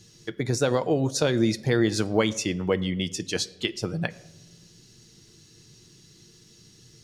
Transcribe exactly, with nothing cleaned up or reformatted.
because there are also these periods of waiting when you need to just get to the next